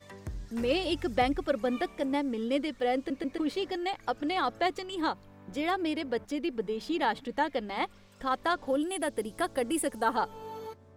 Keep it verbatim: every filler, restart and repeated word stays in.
में इक बैंक प्रबंधक कन्नै मिलने दे परैंत्त खुशी कन्नै अपने आपै च निं हा, जेह्ड़ा मेरे बच्चे दी बदेशी राश्ट्रीता कन्नै खाता खोह्लने दा तरीका कड्ढी सकदा हा।